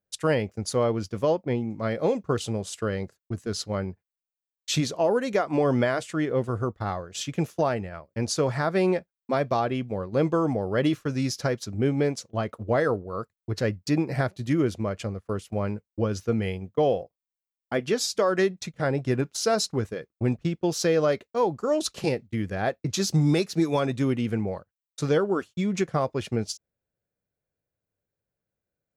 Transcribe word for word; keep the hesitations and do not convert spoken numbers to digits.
strength. And so I was developing my own personal strength with this one. She's already got more mastery over her powers. She can fly now. And so having my body more limber, more ready for these types of movements like wire work, which I didn't have to do as much on the first one, was the main goal. I just started to kind of get obsessed with it. When people say like, oh, girls can't do that, it just makes me want to do it even more. So there were huge accomplishments.